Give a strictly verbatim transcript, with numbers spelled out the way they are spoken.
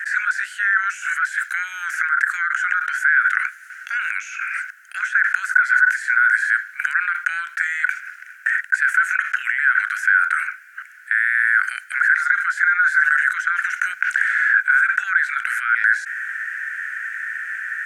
Η μας είχε ως βασικό θεματικό άξονα το θέατρο. Όμως, όσα υπόθηκαν σε αυτή τη συνάντηση, μπορώ να πω ότι ξεφεύγουν πολύ από το θέατρο. Ε, ο, ο Μιχάλης Ρεύκας είναι ένας δημιουργικός άνθρωπος που δεν μπορείς να του βάλεις